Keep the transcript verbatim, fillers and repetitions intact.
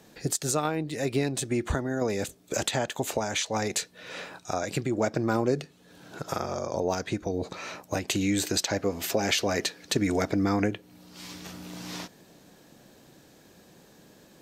It's designed, again, to be primarily a, a tactical flashlight. Uh, it can be weapon mounted. Uh, a lot of people like to use this type of a flashlight to be weapon mounted.